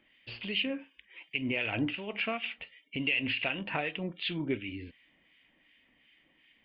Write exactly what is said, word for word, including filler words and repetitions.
Östliche in der Landwirtschaft, in der Instandhaltung zugewiesen.